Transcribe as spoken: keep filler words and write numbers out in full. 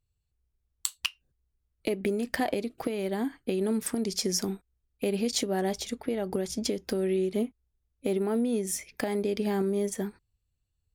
Ebinika erikwera eine omufundikizo eriho ekibara kirikwiragura kigyetoreire erimu amaizi kandi eri aha meeza.